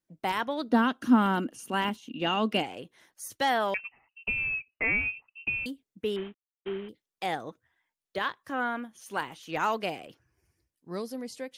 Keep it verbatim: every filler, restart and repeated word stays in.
babbel.com slash y'all gay. Spell B E L dot com slash y'all gay. Rules and restrictions